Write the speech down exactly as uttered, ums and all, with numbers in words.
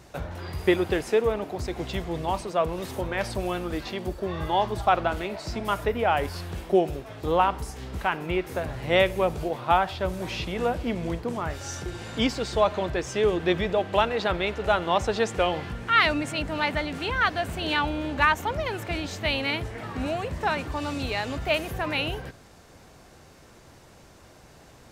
Pelo terceiro ano consecutivo, nossos alunos começam o ano letivo com novos fardamentos e materiais, como lápis, caneta, régua, borracha, mochila e muito mais. Isso só aconteceu devido ao planejamento da nossa gestão. Ah, eu me sinto mais aliviada, assim, é um gasto a menos que a gente tem, né? Muita economia. No tênis também.